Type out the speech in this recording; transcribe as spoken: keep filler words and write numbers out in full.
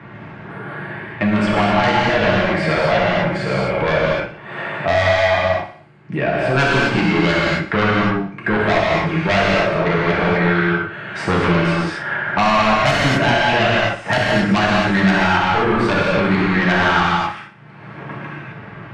And that's why I, I don't think so, I don't think so, but, uh, yeah, so that's just keep moving. Go, go Falcons, ride up whatever the hell your slogan is. Uh, Texans at Jets, Texans minus three and a half, over set at three and a half.